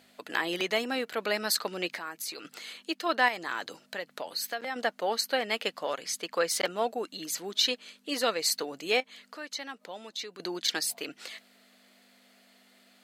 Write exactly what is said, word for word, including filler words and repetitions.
ili da imaju problema s komunikacijom i to daje nadu. Pretpostavljam da postoje neke koristi koje se mogu izvući iz ove studije koje će nam pomoći u budućnosti.